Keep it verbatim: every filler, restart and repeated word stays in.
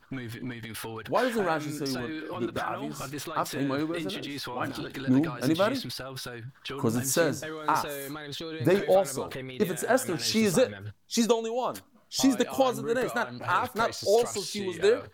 moving moving forward. Why doesn't Raja um, say so what on the, the panel, I'd just like to introduce one. Let, let the guys Anybody? introduce themselves. So Jordan, because it says Everyone, so my name's Jordan, they also. If it's Esther, she is it. She's the only one. She's oh, the cause I'm of the name. It's not half. Not also she was there.